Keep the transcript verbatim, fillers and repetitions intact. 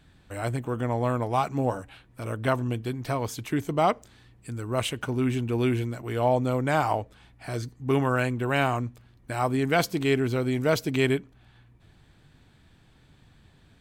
I think we're going to learn a lot more that our government didn't tell us the truth about in the Russia collusion delusion that we all know now has boomeranged around. Now the investigators are the investigated.